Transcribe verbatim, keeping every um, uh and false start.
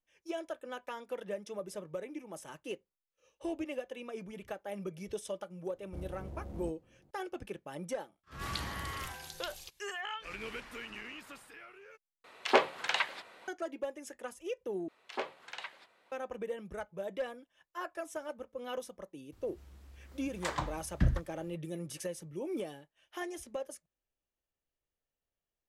yang terkena kanker dan cuma bisa berbaring di rumah sakit. Ho-bin yang gak terima ibunya dikatain begitu sontak membuatnya menyerang Pak Go tanpa pikir panjang. Setelah dibanting sekeras itu, karena perbedaan berat badan akan sangat berpengaruh seperti itu. Dirinya merasa pertengkarannya dengan Jixai sebelumnya hanya sebatas